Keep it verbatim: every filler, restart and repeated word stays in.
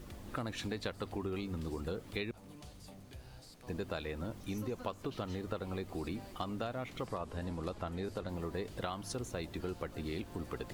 കണക്ഷൻ്റെ ചട്ടക്കൂടുകളിൽ നിന്നുകൊണ്ട് എഴുപതിൻ്റെ തലേന്ന് ഇന്ത്യ പത്തു തണ്ണീർത്തടങ്ങളെ കൂടി അന്താരാഷ്ട്ര പ്രാധാന്യമുള്ള തണ്ണീർത്തടങ്ങളുടെ റാംസർ സൈറ്റുകൾ പട്ടികയിൽ ഉൾപ്പെടുത്തി.